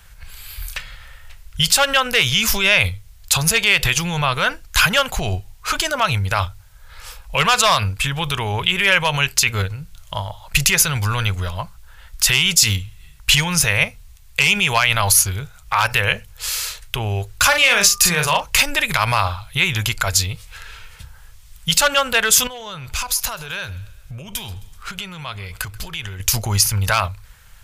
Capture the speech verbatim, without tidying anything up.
이천 년대 이후에 전 세계의 대중음악은 단연코 흑인 음악입니다. 얼마 전 빌보드로 일 위 앨범을 찍은 어, 비티에스는 물론이고요. 제이지, 비욘세, 에이미 와인하우스, 아델, 또 카니에 웨스트에서 켄드릭 라마에 이르기까지 이천 년대를 수놓은 팝스타들은 모두 흑인 음악에 그 뿌리를 두고 있습니다.